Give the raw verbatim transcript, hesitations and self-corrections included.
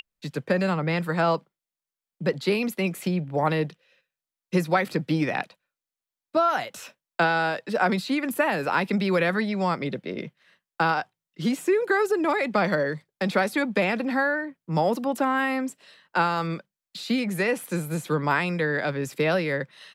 She's dependent on a man for help. But James thinks he wanted his wife to be that. But, uh, I mean, she even says, I can be whatever you want me to be. Uh, he soon grows annoyed by her and tries to abandon her multiple times. Um, she exists as this reminder of his failure.